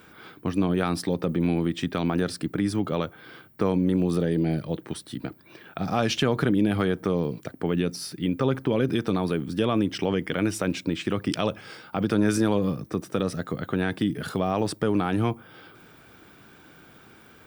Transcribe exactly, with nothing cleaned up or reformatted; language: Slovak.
Možno Jan Slota by mu vyčítal maďarský prízvuk, ale to my mu zrejme odpustíme. A, a ešte okrem iného je to, tak povediac, intelektuál. Je to naozaj vzdelaný človek, renesančný, široký, ale aby to neznelo to teraz ako, ako nejaký chválospev naňho,